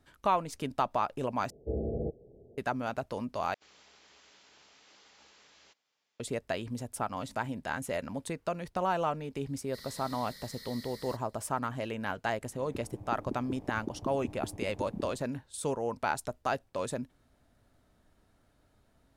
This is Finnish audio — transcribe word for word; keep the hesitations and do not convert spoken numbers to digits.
kauniskin tapa ilmaista sitä myötätuntoa. Että ihmiset sanois vähintään sen, mutta sitten on yhtä lailla on niitä ihmisiä, jotka sanoo, että se tuntuu turhalta sanahelinältä, eikä se oikeasti tarkoita mitään, koska oikeasti ei voi toisen suruun päästä tai toisen